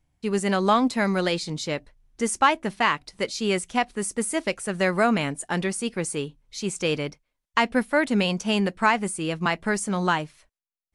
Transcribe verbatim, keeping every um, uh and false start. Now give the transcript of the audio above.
She was in a long-term relationship, despite the fact that she has kept the specifics of their romance under secrecy, she stated. I prefer to maintain the privacy of my personal life.